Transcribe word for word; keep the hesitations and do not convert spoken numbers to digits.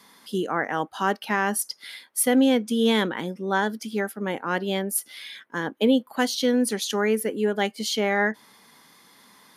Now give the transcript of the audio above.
P R L podcast. Send me a D M. I love to hear from my audience. Um, any questions or stories that you would like to share?